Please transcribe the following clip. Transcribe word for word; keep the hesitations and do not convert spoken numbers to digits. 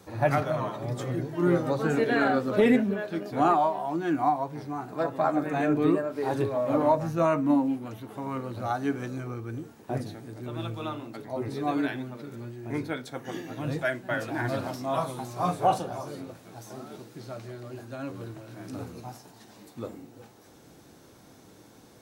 फेरि उहाँ आउँदैन अफिसमा हजुर अफिसबाट म उ गर्छु खबर गर्छु आज भेट्ने भयो भने तपाईँलाई बोलाउनुहुन्छ हुन्छ नि छलफल टाइम पायो भने जानु पर्यो ल